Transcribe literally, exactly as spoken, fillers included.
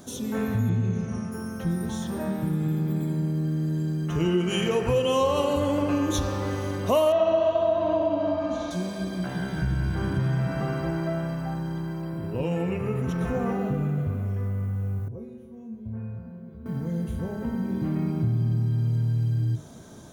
To the open arms of the sea. Lonely rivers cry, wait for me, wait for me.